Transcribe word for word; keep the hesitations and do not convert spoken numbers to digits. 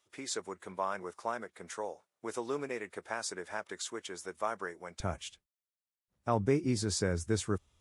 piece of wood combined with climate control, with illuminated capacitive haptic switches that vibrate when touched. Al-Baiza says this